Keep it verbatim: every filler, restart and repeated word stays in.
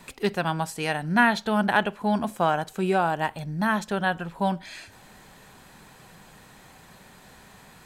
utan man måste göra en närstående adoption, och för att få göra en närstående adoption